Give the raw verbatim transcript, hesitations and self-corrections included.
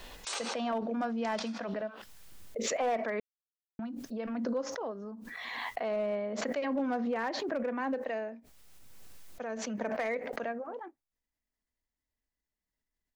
Você tem alguma viagem programada? É, muito, e é muito gostoso. É, você tem alguma viagem programada para assim, para perto por agora?